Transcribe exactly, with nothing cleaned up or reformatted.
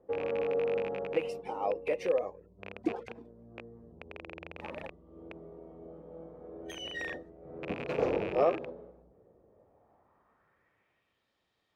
Please, pal, get your own. Huh?